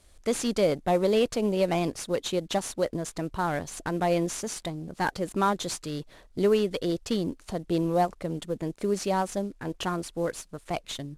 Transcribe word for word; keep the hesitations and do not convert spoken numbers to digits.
This he did by relating the events which he had just witnessed in Paris, and by insisting that His Majesty Louis the eighteenth had been welcomed with enthusiasm and transports of affection.